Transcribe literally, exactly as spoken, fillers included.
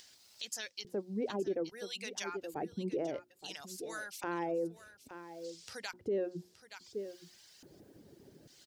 It's a, it's a re- I did a really good job if I can get, you know, four or five, five productive, productive